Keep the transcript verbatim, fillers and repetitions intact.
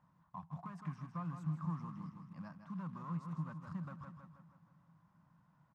Alors pourquoi est-ce que je vous parle de ce micro aujourd'hui? Eh bien, tout d'abord, il se trouve à très bas prix.